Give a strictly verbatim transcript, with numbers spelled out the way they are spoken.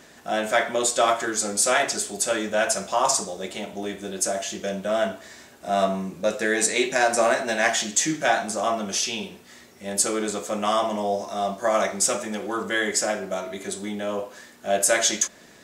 Uh, in fact, most doctors and scientists will tell you that's impossible. They can't believe that it's actually been done. Um, but there is eight patents on it, and then actually two patents on the machine. And so it is a phenomenal um, product, and something that we're very excited about it because we know uh, it's actually